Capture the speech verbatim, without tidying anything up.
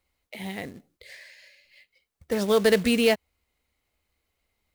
and there's a little bit of B D S